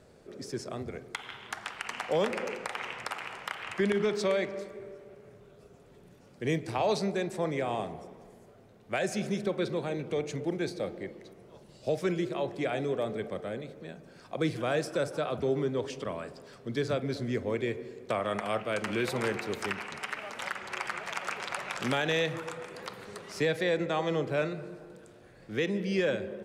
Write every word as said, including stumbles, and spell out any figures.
ist das andere. Und ich bin überzeugt, wenn in Tausenden von Jahren, weiß ich nicht, ob es noch einen Deutschen Bundestag gibt, hoffentlich auch die eine oder andere Partei nicht mehr, aber ich weiß, dass der Atome noch strahlt. Und deshalb müssen wir heute daran arbeiten, Lösungen zu finden. Meine sehr verehrten Damen und Herren, wenn wir